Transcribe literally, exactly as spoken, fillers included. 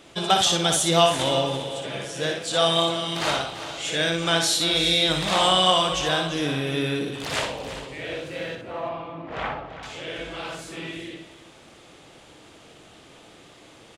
بخش مسیحا موزد جان بخش مسیحا جنده